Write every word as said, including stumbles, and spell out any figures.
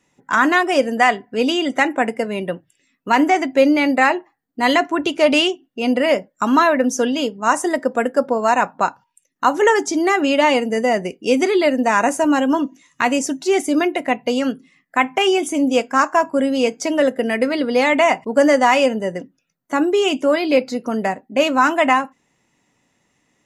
ஆணாக இருந்தால் வெளியில்தான் படுக்க வேண்டும். வந்தது பெண் என்றால் நல்ல பூட்டிக்கடி என்று அம்மாவிடம் சொல்லி வாசலுக்கு படுக்க போவார் அப்பா. அவ்வளவு சின்ன வீடா இருந்தது அது. எதிரில் இருந்த அரச மரமும் அதை சுற்றிய சிமெண்ட் கட்டையும் கட்டையில் சிந்திய காக்கா குருவி எச்சங்களுக்கு நடுவில் விளையாட உகந்ததாயிருந்தது. தம்பியை தோளில் ஏற்றி கொண்டார். டேய் வாங்கடா,